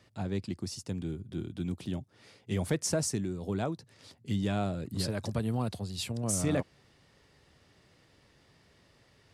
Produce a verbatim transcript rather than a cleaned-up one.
avec l'écosystème de, de, de nos clients. Et en fait, ça, c'est le rollout. Et il y a, il y a... C'est l'accompagnement à la transition. Euh... C'est la...